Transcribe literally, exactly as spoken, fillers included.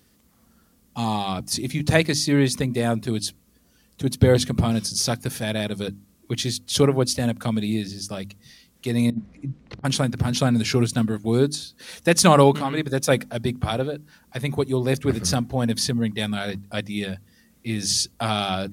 Uh, if you take a serious thing down to its to its barest components and suck the fat out of it, which is sort of what stand-up comedy is, is like getting in punchline to punchline in the shortest number of words. That's not all comedy, but that's like a big part of it. I think what you're left with at some point of simmering down the idea is uh,